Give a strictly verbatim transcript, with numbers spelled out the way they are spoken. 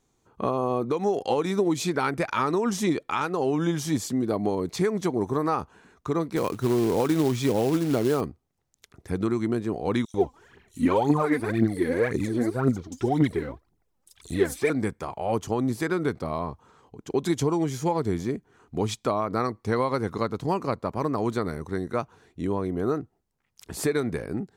어, 너무 어린 옷이 나한테 안 어울 수, 안 어울릴 수 있습니다. 뭐, 체형적으로. 그러나, 그렇게, 그, 어린 옷이 어울린다면, 되도록이면 좀 어리고, 영하게 다니는 게 인생 사는데 도움이 돼요. 예, 세련됐다. 어, 저 언니 세련됐다. 어떻게 저런 옷이 소화가 되지? 멋있다. 나랑 대화가 될 것 같다. 통할 것 같다. 바로 나오잖아요. 그러니까, 이왕이면은, 세련된,